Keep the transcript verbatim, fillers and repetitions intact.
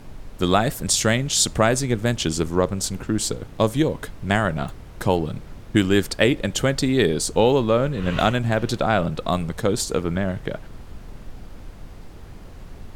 The life and strange, surprising adventures of Robinson Crusoe, of York, mariner, colon, who lived eight and twenty years all alone in an uninhabited island on the coast of America.